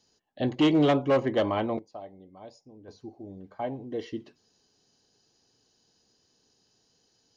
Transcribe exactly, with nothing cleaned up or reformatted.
Entgegen landläufiger Meinung zeigen die meisten Untersuchungen keinen Unterschied